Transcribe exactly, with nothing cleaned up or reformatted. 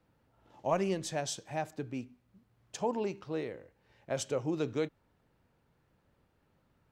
Audience has have to be totally clear as to who the good